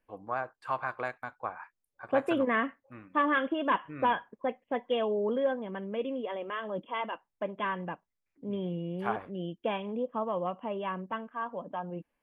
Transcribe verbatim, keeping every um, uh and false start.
ผมว่าชอบภาคแรกมากกว่าภาคแรก็กสนุกจริงนะอืมทางทางที่แบบอืมสสสเกลเรื่องเนี่ยมันไม่ได้มีอะไรมากเลยแค่แบบเป็นการแบบหนีใช่หนีแก๊งที่เขาแบบว่าพยายามตั้งฆ่าหัวจอห์นวิก